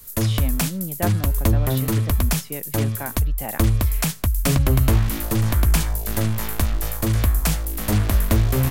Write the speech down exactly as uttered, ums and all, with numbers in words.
z ziemi niedawno ukazała się w wydawnictwie Wielka Litera.